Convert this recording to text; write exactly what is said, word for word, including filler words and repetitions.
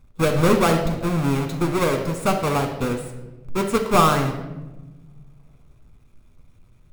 He had no right to bring me into the world to suffer like this. It's a crime.